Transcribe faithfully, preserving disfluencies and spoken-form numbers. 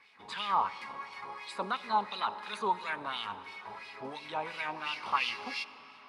ชาติสำนักงานปลัดกระทรวงแรงงานห่วงใยแรงงานไทยทุก